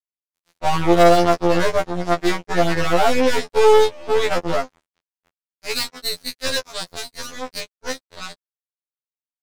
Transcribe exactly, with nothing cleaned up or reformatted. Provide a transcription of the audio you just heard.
Cuando la naturaleza con un ambiente agradable y muy, muy natural. En el municipio de Palasanguero encuentran